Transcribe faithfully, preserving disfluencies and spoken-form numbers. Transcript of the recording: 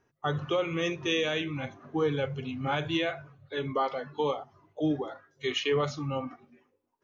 Actualmente hay una escuela primaria en Baracoa, Cuba, que lleva su nombre.